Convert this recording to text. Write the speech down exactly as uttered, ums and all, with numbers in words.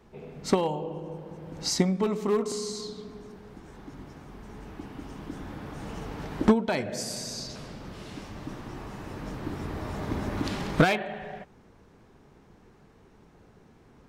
So simple fruits, two types, right?